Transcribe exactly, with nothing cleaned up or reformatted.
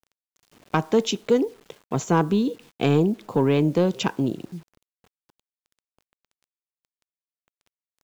butter chicken, wasabi, and coriander chutney.